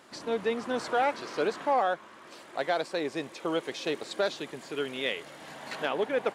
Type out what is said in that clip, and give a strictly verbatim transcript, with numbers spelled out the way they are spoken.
No dings, no scratches. So this car, I gotta say, is in terrific shape, especially considering the age. Now, looking at the